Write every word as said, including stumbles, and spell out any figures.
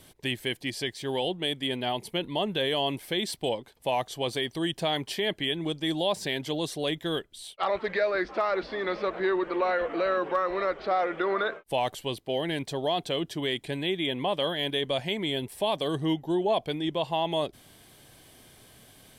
The fifty-six-year-old made the announcement Monday on Facebook. Fox was a three-time champion with the Los Angeles Lakers. I don't think L A's tired of seeing us up here with the Larry, Larry O'Brien. We're not tired of doing it. Fox was born in Toronto to a Canadian mother and a Bahamian father who grew up in the Bahamas.